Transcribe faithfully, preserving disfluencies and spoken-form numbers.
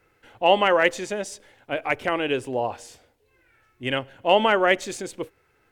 All my righteousness, I, I count it as loss. You know, all my righteousness before